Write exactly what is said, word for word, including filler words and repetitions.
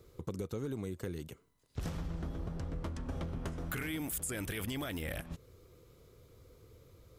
подготовили мои коллеги. Крым в центре внимания.